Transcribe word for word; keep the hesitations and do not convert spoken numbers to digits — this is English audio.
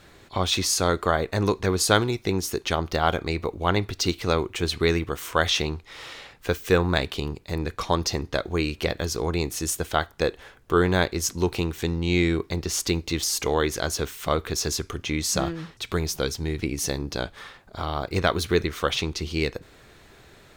Oh, she's so great. And look, there were so many things that jumped out at me, but one in particular, which was really refreshing for filmmaking and the content that we get as audience, is the fact that Bruna is looking for new and distinctive stories as her focus as a producer mm. to bring us those movies. And uh, uh, yeah, that was really refreshing to hear that.